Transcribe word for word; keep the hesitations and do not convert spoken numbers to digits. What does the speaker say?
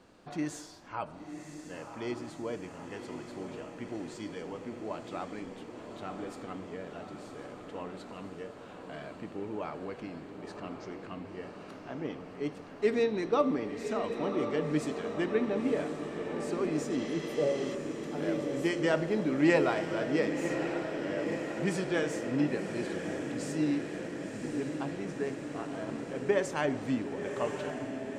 Artists have uh, places where they can get some exposure. People will see there, where people are traveling, travelers come here, that is, uh, tourists come here, uh, people who are working in this country come here. I mean, it, even the government itself, when they get visitors, they bring them here. So you see, it, uh, uh, they, they are beginning to realize that yes, uh, visitors need a place to go to see the, at least the, uh, a bird's eye view of the culture.